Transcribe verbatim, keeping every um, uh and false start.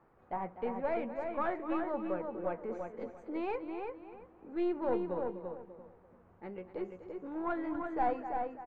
That is why it's called Vivo bird. What is its name? Vivo bird. And it is small in size.